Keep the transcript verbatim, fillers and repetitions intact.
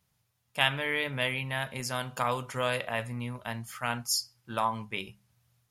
Camere Marina is on Cowdroy Avenue and fronts Long Bay.